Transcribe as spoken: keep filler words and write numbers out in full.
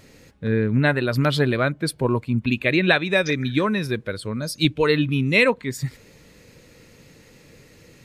eh, una de las más relevantes por lo que implicaría en la vida de millones de personas y por el dinero que se